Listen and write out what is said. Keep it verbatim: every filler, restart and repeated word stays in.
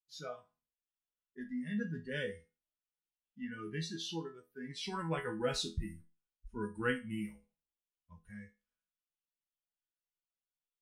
So at the end of the day, you know, this is sort of a thing, sort of like a recipe for a great meal. Okay.